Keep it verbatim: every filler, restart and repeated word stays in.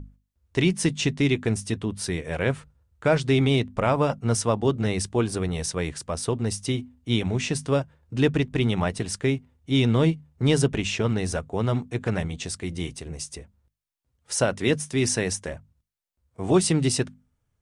тридцать четыре Конституции эр эф, каждый имеет право на свободное использование своих способностей и имущества для предпринимательской и иной, не запрещенной законом экономической деятельности. В соответствии с АСТ восемьдесят